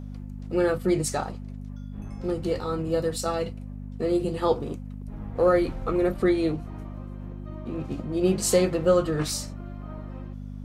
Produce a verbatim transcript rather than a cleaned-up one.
I'm gonna free this guy. I'm gonna get on the other side. Then you can help me. Alright, I'm gonna free you. You, you need to save the villagers.